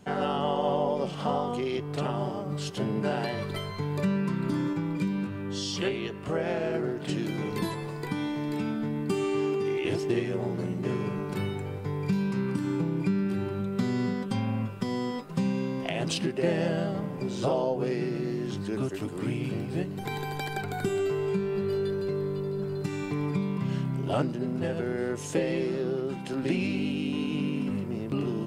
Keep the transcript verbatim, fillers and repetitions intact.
All the honky-tonks tonight, say a prayer or two. If they only knew. Amsterdam was always good for grieving. London never failed to leave me blue.